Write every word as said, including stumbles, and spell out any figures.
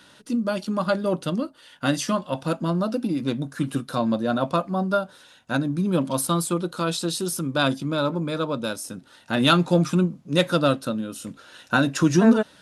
Belki mahalle ortamı. Hani şu an apartmanlarda bile bu kültür kalmadı. Yani apartmanda yani bilmiyorum asansörde karşılaşırsın belki merhaba merhaba dersin. Yani yan komşunu ne kadar tanıyorsun? Yani çocuğun Evet.